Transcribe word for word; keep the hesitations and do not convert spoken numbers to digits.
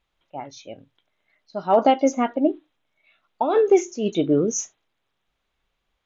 calcium. So how that is happening? On these T tubules,